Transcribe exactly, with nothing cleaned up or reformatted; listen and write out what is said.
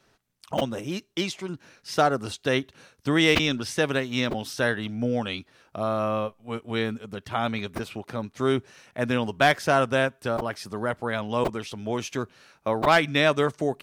on the he- eastern side of the state, three a.m. to seven a.m. on Saturday morning, uh, when, when the timing of this will come through. And then on the backside of that, uh, like I said, the wraparound low, there's some moisture. Uh, right now, they're forecasting